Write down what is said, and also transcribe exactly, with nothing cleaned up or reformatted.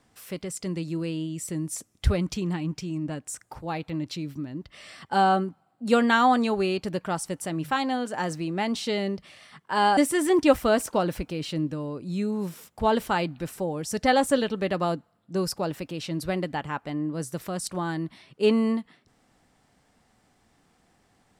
fittest in the U A E since twenty nineteen. That's quite an achievement. Um, you're now on your way to the CrossFit semifinals, as we mentioned. Uh, this isn't your first qualification, though. You've qualified before. So tell us a little bit about those qualifications. When did that happen? Was the first one in